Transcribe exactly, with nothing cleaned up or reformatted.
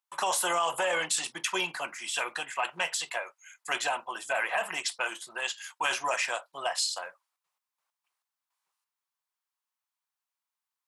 Of course, there are variances between countries. So a country like Mexico, for example, is very heavily exposed to this, whereas Russia less so.